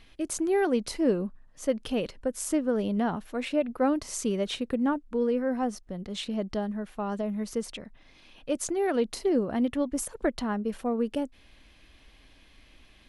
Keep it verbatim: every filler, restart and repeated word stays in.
"It's nearly two," said Kate, but civilly enough, for she had grown to see that she could not bully her husband as she had done her father and her sister. "It's nearly two, and it will be supper time before we get